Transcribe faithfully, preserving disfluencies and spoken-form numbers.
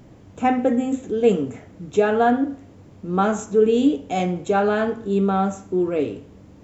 Tampines Link Jalan Mastuli and Jalan Emas Urai